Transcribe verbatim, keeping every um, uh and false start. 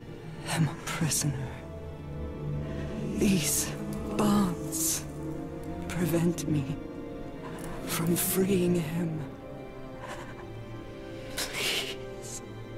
am a prisoner. These bonds prevent me from freeing him.